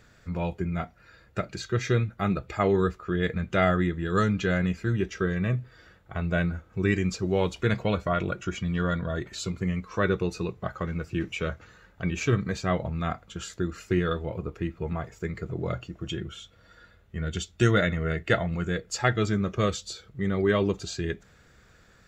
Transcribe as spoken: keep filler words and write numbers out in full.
involved in that, that discussion, and the power of creating a diary of your own journey through your training and then leading towards being a qualified electrician in your own right is something incredible to look back on in the future. And you shouldn't miss out on that just through fear of what other people might think of the work you produce. You know, just do it anyway, get on with it. Tag us in the post. You know, we all love to see it.